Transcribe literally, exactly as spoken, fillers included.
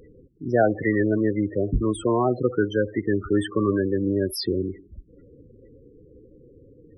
Gli altri nella mia vita non sono altro che oggetti che influiscono nelle mie azioni.